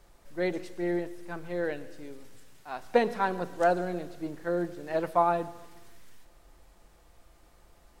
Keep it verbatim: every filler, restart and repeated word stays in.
great experience to come here and to uh, spend time with brethren and to be encouraged and edified.